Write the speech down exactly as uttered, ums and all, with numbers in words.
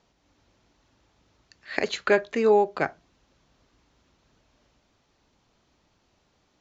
хочу как ты okko